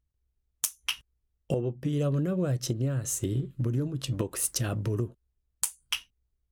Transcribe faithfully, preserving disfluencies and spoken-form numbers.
Obupiira buna bwa kinyaatsi buri omu kibokisi kya buru.